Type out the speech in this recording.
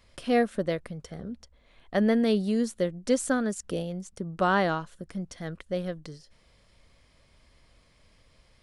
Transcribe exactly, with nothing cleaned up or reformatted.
care for their contempt, and then they use their dishonest gains to buy off the contempt they have deserved.